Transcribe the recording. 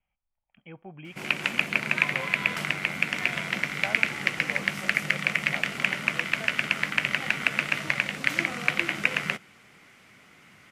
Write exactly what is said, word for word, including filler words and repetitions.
eu publico um episódio. Cada um dos episódios vai ser adaptado para uma coisa diferente.